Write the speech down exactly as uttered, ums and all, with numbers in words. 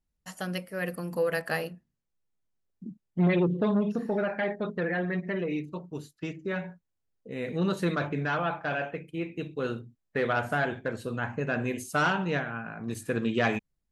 bastante que ver con Cobra Kai. Me gustó mucho Cobra Kai porque realmente le hizo justicia. Eh, uno se imaginaba Karate Kid y pues te vas al personaje Daniel San y a míster Miyagi.